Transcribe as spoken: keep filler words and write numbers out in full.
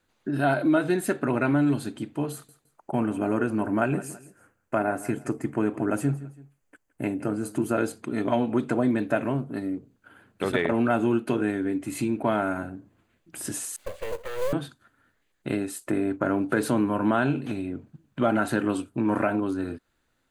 La- más bien se programan los equipos con los valores normales para cierto tipo de población. Entonces tú sabes, eh, vamos, voy- te voy a inventar, ¿no? Eh, quizá para Ok, un adulto de veinticinco a este, para un peso normal, eh, van a ser los, unos rangos de